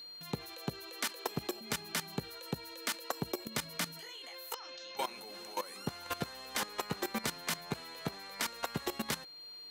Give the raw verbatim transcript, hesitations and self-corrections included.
Bongo Boy.